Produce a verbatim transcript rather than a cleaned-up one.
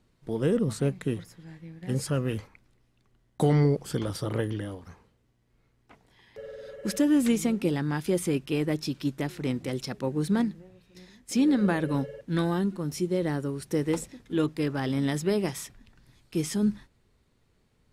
poder, o sea que quién sabe cómo se las arregle ahora. Ustedes dicen que la mafia se queda chiquita frente al Chapo Guzmán. Sin embargo, no han considerado ustedes lo que valen Las Vegas, que son